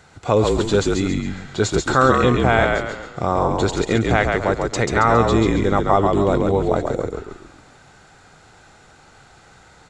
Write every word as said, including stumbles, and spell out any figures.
post for just the just the current impact, um, just the impact of like the technology, and then I'll probably do like more of like a